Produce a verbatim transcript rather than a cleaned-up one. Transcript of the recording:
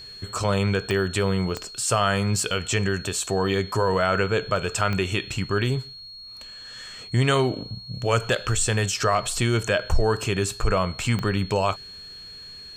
claim that they're dealing with signs of gender dysphoria grow out of it by the time they hit puberty. You know what that percentage drops to if that poor kid is put on puberty block?